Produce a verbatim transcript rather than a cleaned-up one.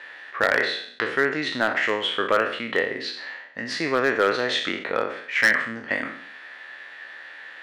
Price, defer these nuptials for but a few days, and see whether those I speak of shrink from the payment.